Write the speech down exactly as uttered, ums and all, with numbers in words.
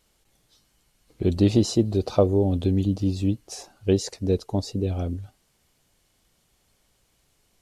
Le déficit de travaux en deux mille dix-huit risque d'être considérable.